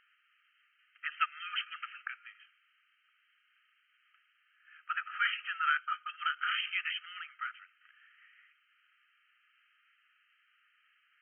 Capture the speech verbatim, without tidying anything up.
Это most wonderful goodness. But the question that I've got to ask you this morning, brethren,